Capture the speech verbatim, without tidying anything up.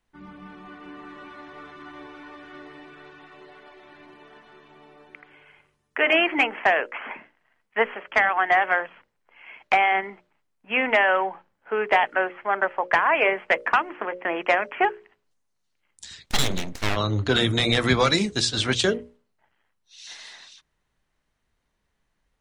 Good evening, folks. This is Carolyn Evers, and you know who that most wonderful guy is that comes with me, don't you? Good evening, Carolyn. Good evening, everybody. This is Richard.